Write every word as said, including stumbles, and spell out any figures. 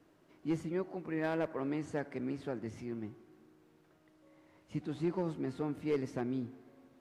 Y el Señor cumplirá la promesa que me hizo al decirme: si tus hijos me son fieles a mí,